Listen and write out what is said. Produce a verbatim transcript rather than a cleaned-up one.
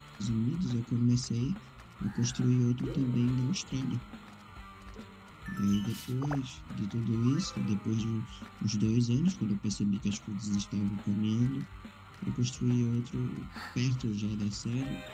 Estados Unidos, eu comecei a construir outro também na Austrália. Aí depois de tudo isso, depois de uns, uns dois anos, quando eu percebi que as coisas estavam caminhando, eu construí outro perto já da série.